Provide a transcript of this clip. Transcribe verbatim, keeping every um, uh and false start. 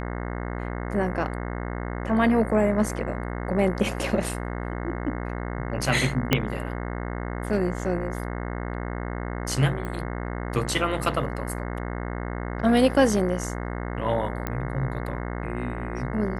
でなんかたまに怒られますけど、ごめんって言ってます。ちゃんと聞いてみたいな。そうですそうです。ちなみにどちらの方だったんですか？アメリカ人です。ああ、アメリカの方。へえ。そうで